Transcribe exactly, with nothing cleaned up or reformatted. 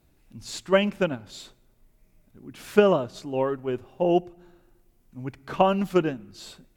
and strengthen us. It would fill us, Lord, with hope and with confidence